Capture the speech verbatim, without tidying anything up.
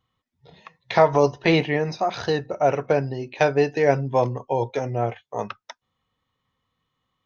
Cafodd peiriant achub arbennig hefyd ei anfon o Gaernarfon.